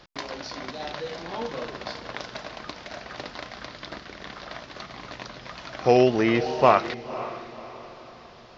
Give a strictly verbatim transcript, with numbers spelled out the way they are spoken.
Some goddamn logos. Holy fuck.